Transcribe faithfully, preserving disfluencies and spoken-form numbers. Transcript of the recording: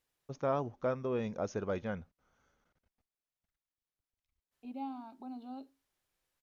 Estabas buscando en Azerbaiyán. Era, bueno, yo